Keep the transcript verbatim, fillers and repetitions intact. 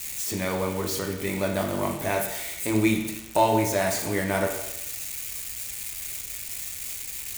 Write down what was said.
to know when we're sort of being led down the wrong path. And we always ask, and we are not a